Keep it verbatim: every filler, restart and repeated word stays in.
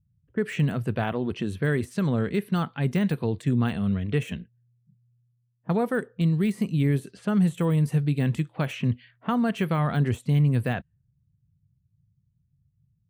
description of the battle which is very similar, if not identical, to my own rendition. However, in recent years, some historians have begun to question how much of our understanding of that